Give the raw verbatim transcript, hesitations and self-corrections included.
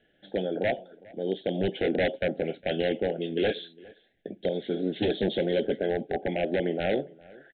con el rock. Me gusta mucho el rock tanto en español como en inglés. Entonces sí es un sonido que tengo un poco más dominado.